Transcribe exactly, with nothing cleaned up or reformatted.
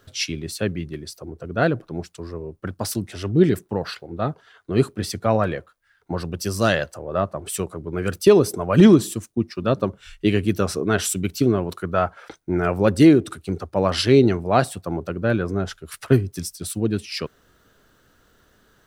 Чились, обиделись там и так далее, потому что уже предпосылки же были в прошлом, да, но их пресекал Олег. Может быть, из-за этого, да, там все как бы навертелось, навалилось все в кучу, да, там, и какие-то, знаешь, субъективно, вот когда владеют каким-то положением, властью там и так далее, знаешь, как в правительстве сводят счет.